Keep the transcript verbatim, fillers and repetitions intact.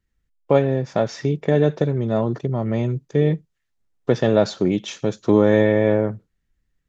Pues así que haya terminado últimamente, pues en la Switch estuve